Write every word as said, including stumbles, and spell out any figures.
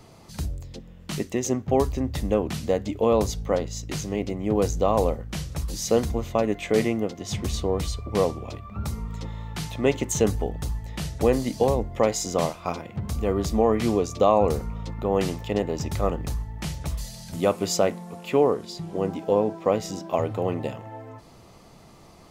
It is important to note that the oil's price is made in U S dollar to simplify the trading of this resource worldwide. To make it simple, when the oil prices are high, there is more U S dollar going in Canada's economy. The opposite occurs when the oil prices are going down.